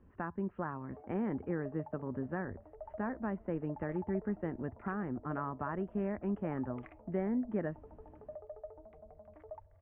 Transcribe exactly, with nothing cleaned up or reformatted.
stopping flowers, and irresistible desserts. Start by saving thirty-three percent with Prime on all body care and candles. Then get a